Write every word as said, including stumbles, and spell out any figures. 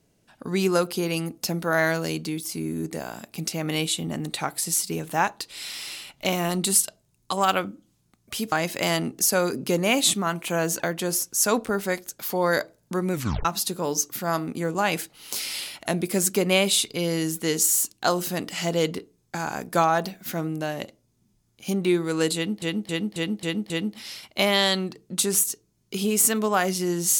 relocating temporarily due to the contamination and the toxicity of that, and just a lot of people life. And so Ganesh mantras are just so perfect for removing obstacles from your life. And because Ganesh is this elephant-headed uh, god from the Hindu religion, and just he symbolizes